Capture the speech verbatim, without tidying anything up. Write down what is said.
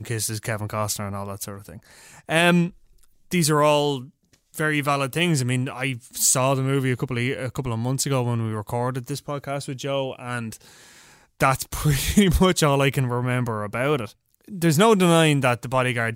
case there's Kevin Costner and all that sort of thing. Um, these are all very valid things. I mean, I saw the movie a couple of a couple of months ago when we recorded this podcast with Joe, and that's pretty much all I can remember about it. There's no denying that The Bodyguard